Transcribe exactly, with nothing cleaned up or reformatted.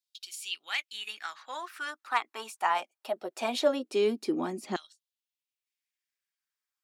to see what eating a whole food plant-based diet can potentially do to one's health.